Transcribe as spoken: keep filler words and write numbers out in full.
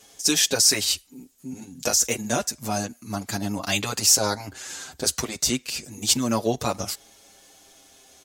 dass sich das ändert, weil man kann ja nur eindeutig sagen, dass Politik nicht nur in Europa, aber